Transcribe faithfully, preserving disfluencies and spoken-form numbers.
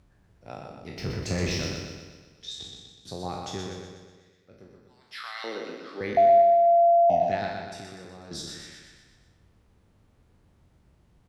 uh, interpretation. Just, there's a lot to it. But the trial that you create that materialize